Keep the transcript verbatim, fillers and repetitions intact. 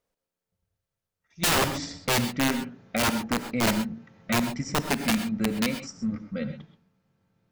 Fleets entered at the end, anticipating the next movement.